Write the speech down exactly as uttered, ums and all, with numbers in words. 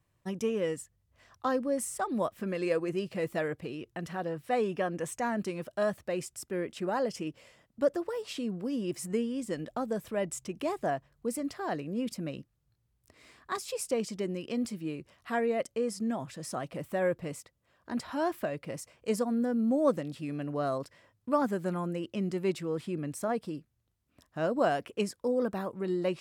Ideas. I was somewhat familiar with ecotherapy and had a vague understanding of earth-based spirituality, but the way she weaves these and other threads together was entirely new to me. As she stated in the interview, Harriet is not a psychotherapist, and her focus is on the more-than-human world, rather than on the individual human psyche. Her work is all about relationships.